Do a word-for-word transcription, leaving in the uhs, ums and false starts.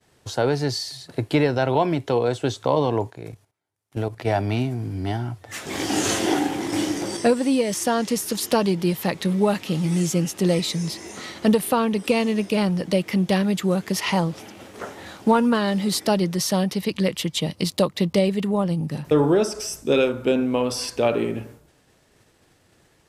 pues a veces quiere dar gómito, eso es todo lo que, lo que a mí me ha... Over the years, scientists have studied the effect of working in these installations and have found again and again that they can damage workers' health. One man who studied the scientific literature is Doctor David Wallinger. The risks that have been most studied